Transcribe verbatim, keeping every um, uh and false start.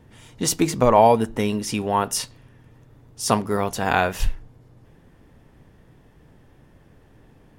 He just speaks about all the things he wants some girl to have.